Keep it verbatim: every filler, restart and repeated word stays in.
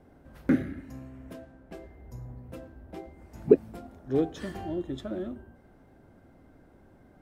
그렇죠. 어, 괜찮아요.